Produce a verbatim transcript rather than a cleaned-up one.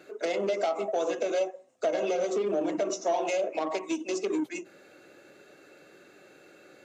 trend है काफी positive है, करंट लेवल से भी मोमेंटम स्ट्रांग है, मार्केट वीकनेस के विपरीत